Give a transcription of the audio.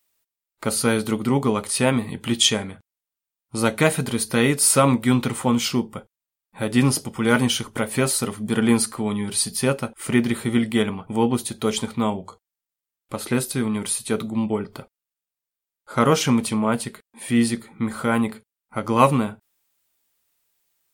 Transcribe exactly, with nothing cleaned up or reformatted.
касаясь друг друга локтями и плечами. За кафедрой стоит сам Гюнтер фон Шуппе, один из популярнейших профессоров Берлинского университета Фридриха Вильгельма в области точных наук, впоследствии университет Гумбольдта. Хороший математик, физик, механик, а главное